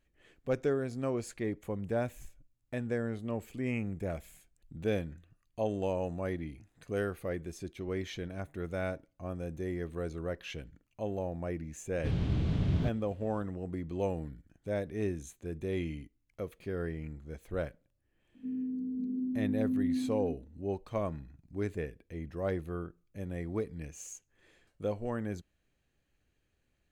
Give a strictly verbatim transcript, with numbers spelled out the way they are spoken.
But there is no escape from death, and there is no fleeing death. Then Allah Almighty clarified the situation after that on the day of resurrection. Allah Almighty said, "And the horn will be blown, that is the day of carrying the threat. And every soul will come with it a driver and a witness. The horn is